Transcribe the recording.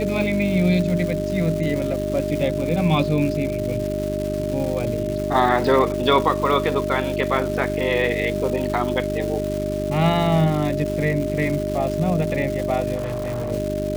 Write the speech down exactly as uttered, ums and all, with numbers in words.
वाली नहीं, वो जो छोटी बच्ची होती है, मतलब बच्ची टाइप होती है ना, मासूम सी बिल्कुल, वो वाली। हाँ, जो जो पकड़ो के दुकान के पास जाके एक दो दिन काम करते हैं वो। हाँ, जो ट्रेन ट्रेन के पास ना, उधर ट्रेन के पास जो रहते हैं वो।